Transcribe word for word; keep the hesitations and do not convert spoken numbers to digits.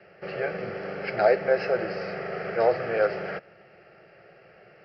Hier ein Schneidmesser des Rasenmähers.